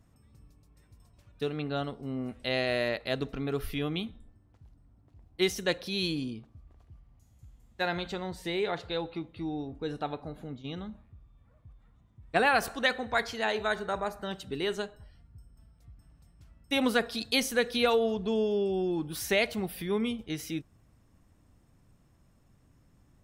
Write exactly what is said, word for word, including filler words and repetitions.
Se eu não me engano, um, é, é do primeiro filme. Esse daqui, sinceramente eu não sei. Eu acho que é o que, que o Coisa tava confundindo. Galera, se puder compartilhar aí vai ajudar bastante, beleza? Temos aqui, esse daqui é o do, do sétimo filme. Esse